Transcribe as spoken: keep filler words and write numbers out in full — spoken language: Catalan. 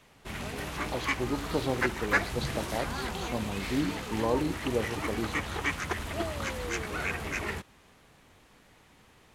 Els productes agrícoles destacats són el vi, l'oli i les hortalisses.